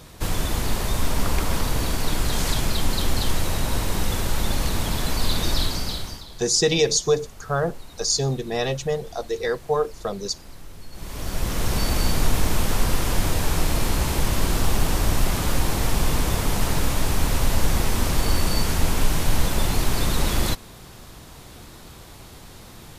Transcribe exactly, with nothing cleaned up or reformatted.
The City of Swift Current assumed management of the airport from this